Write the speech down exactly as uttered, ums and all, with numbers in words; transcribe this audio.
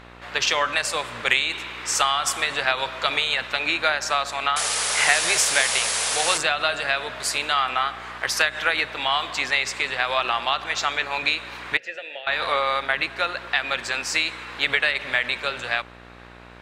The shortness of breath, सांस में जो है वो कमी या तंगी का एहसास होना, हैवी स्वेटिंग, बहुत ज़्यादा जो है वो पसीना आना एटसेट्रा, ये तमाम चीज़ें इसके जो है वो अलामात में शामिल होंगी। Which is a medical emergency, ये बेटा एक मेडिकल जो है